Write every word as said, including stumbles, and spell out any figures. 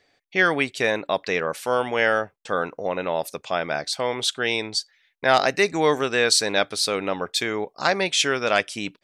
Here we can update our firmware, turn on and off the Pimax home screens. Now, I did go over this in episode number two. I make sure that I keep